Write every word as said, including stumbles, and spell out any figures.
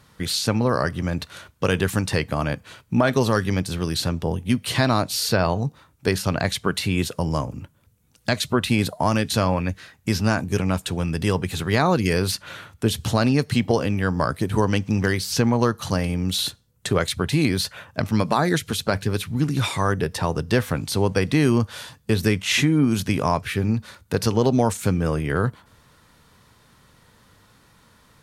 similar argument, but a different take on it. Michael's argument is really simple. You cannot sell based on expertise alone. Expertise on its own is not good enough to win the deal, because the reality is there's plenty of people in your market who are making very similar claims to expertise. And from a buyer's perspective, it's really hard to tell the difference. So what they do is they choose the option that's a little more familiar,